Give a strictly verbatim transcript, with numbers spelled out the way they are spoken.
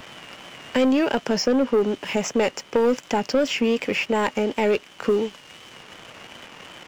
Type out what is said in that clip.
I knew a person who has met both Dato Sri Krishna and Eric Khoo.